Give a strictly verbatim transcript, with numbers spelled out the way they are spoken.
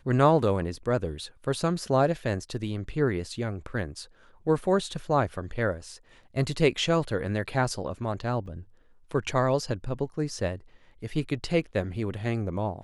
Rinaldo and his brothers, for some slight offense to the imperious young prince, were forced to fly from Paris, and to take shelter in their castle of Montalban, for Charles had publicly said if he could take them he would hang them all.